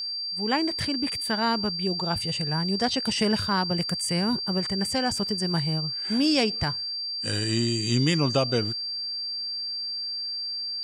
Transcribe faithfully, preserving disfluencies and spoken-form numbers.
ואולי נתחיל בקצרה בביוגרפיה שלה. אני יודעת שקשה לך בלקצר, אבל תנסה לעשות את זה מהר. מי היא הייתה? היא, היא מי נולדה ב...